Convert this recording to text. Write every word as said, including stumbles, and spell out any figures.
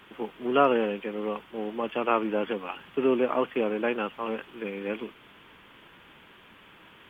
မူလလည်းကျွန်တော်တို့ဟိုမှချထားပြီးသားဖြစ်ပါတယ်သူတို့လည်းအောက်ဆီကလည်းလိုက်နာဆောင်ရွက်နေတယ်လို့